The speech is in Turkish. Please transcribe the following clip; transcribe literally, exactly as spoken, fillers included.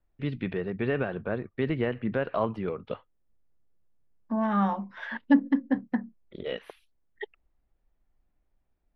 Bir bibere, bire berber, beri gel biber al diyordu. Wow. Yes.